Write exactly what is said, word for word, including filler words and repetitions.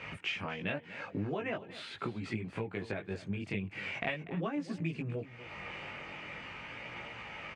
of China. What else could we see in focus at this meeting? And why is this meeting more